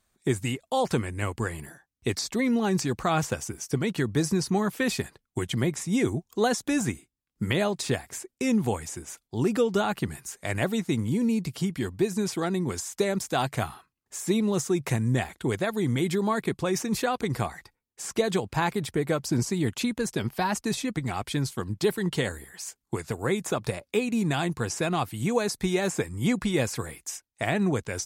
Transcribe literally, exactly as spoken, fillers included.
is the ultimate no-brainer. It streamlines your processes to make your business more efficient, which makes you less busy. Mail checks, invoices, legal documents, and everything you need to keep your business running with Stamps dot com. Seamlessly connect with every major marketplace and shopping cart. Schedule package pickups and see your cheapest and fastest shipping options from different carriers, with rates up to eighty-nine percent off U S P S and U P S rates. And with the